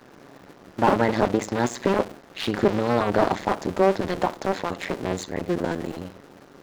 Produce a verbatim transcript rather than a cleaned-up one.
But when her business failed, she could no longer afford to go to the doctor for treatments regularly.